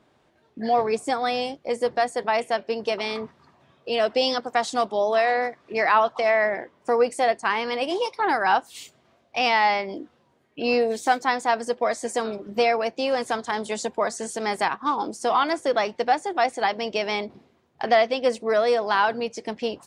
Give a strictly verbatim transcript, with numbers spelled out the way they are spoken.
more recently is the best advice I've been given. You know, being a professional bowler, you're out there for weeks at a time, and it can get kind of rough. And you sometimes have a support system there with you, and sometimes your support system is at home. So honestly, like, the best advice that I've been given that I think has really allowed me to compete